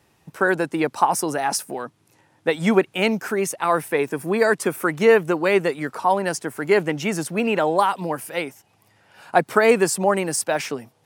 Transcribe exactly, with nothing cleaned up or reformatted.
a prayer that the apostles asked for, that you would increase our faith. If we are to forgive the way that you're calling us to forgive, then Jesus, we need a lot more faith. I pray this morning especially